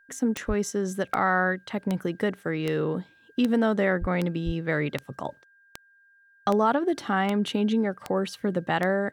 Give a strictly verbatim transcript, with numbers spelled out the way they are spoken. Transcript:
some choices that are technically good for you, even though they are going to be very difficult. A lot of the time, changing your course for the better